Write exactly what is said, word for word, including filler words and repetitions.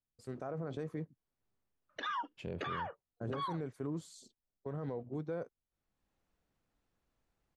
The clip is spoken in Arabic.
بس انت عارف انا شايف ايه؟ شايف ايه؟ انا شايف ان الفلوس كونها موجوده